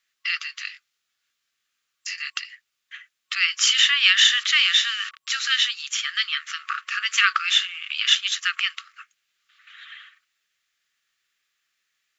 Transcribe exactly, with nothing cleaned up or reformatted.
对对对，对对对对，其实也是，这也是就算是以前的年份吧，它的价格是也是一直在变动的。